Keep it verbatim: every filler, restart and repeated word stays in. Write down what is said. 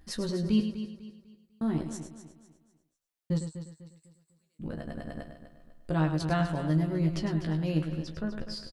This was indeed nice. But I was baffled in every attempt I made for this purpose.